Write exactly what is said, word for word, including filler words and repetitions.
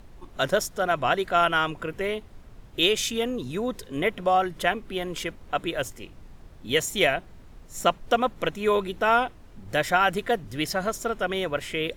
अधस्तनबालिकानां कृते Asian youth netball championship अपि अस्ति, यस्य सप्तमप्रतियोगिता दशाधिकद्विसहस्रतमे वर्षे